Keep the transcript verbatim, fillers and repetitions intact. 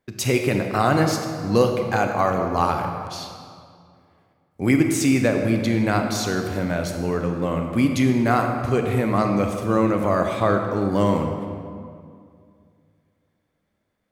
to take an honest look at our lives, we would see that we do not serve him as Lord alone. We do not put him on the throne of our heart alone.